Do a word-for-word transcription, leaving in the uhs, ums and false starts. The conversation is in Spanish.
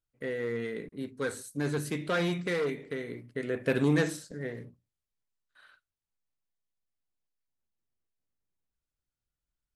eh, y pues necesito ahí que, que, que le termines. eh,